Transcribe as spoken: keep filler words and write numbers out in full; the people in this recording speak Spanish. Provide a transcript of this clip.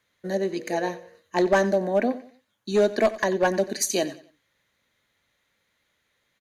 una dedicada al bando moro y otro al bando cristiano.